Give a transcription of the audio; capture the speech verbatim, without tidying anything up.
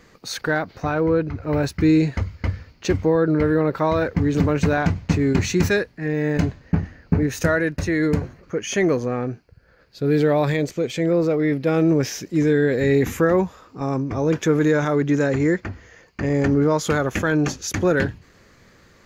scrap plywood, O S B, chipboard, and whatever you want to call it. We're using a bunch of that to sheath it, and we've started to put shingles on. So these are all hand split shingles that we've done with either a fro. Um, I'll link to a video how we do that here. And we've also had a friend's splitter.